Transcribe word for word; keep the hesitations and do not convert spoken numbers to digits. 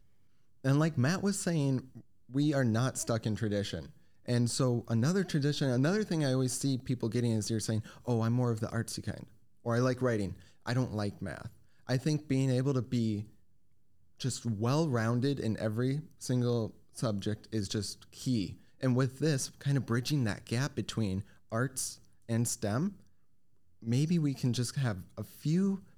And like Matt was saying, we are not stuck in tradition. And so another tradition, another thing I always see people getting is you're saying, oh, I'm more of the artsy kind, or I like writing. I don't like math. I think being able to be just well-rounded in every single subject is just key. And with this, kind of bridging that gap between arts and STEM, maybe we can just have a few